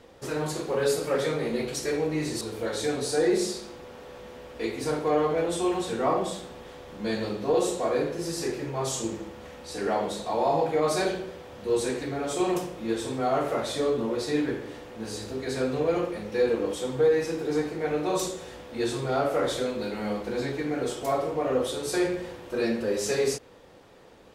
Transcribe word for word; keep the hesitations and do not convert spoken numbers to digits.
Tenemos que poner esta fracción en x tengo un índice de fracción seis, x al cuadrado menos uno, cerramos, menos dos, paréntesis, x más uno, cerramos. Abajo, ¿qué va a ser? dos x menos uno, y eso me va a dar fracción, no me sirve. Necesito que sea un número entero. La opción B dice tres x menos dos, y eso me da fracción de nuevo. tres x menos cuatro para la opción C, treinta y seis.